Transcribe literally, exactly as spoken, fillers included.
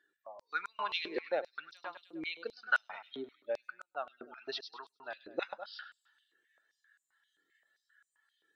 어, 의문문이기 때문에 문장 작성이 끝난 다음에 이 문장이 끝난 다음에 반드시 뭐를 끝나야 된다?